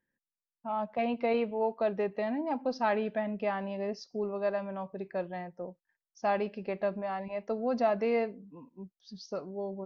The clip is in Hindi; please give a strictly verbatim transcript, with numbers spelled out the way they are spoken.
हाँ, कहीं कहीं वो कर देते हैं ना कि आपको साड़ी पहन के आनी है, अगर स्कूल वगैरह में नौकरी कर रहे हैं तो साड़ी की गेटअप में आनी है, तो वो ज्यादा वो